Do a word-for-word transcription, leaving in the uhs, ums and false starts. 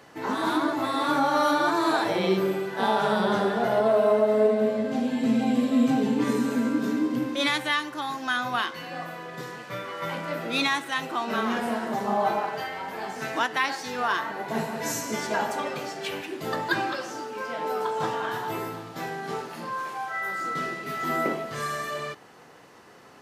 皆さんこんばんは。皆さんこんばんは。私は